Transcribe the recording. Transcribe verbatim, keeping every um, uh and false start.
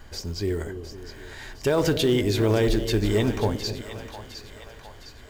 less than zero. Delta G is related to the endpoint.